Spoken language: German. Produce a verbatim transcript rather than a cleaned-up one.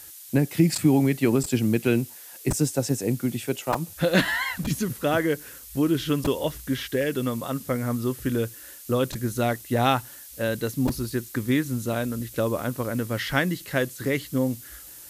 ne, Kriegsführung mit juristischen Mitteln. Ist es das jetzt endgültig für Trump? Diese Frage wurde schon so oft gestellt und am Anfang haben so viele Leute gesagt, ja, äh, das muss es jetzt gewesen sein und ich glaube einfach eine Wahrscheinlichkeitsrechnung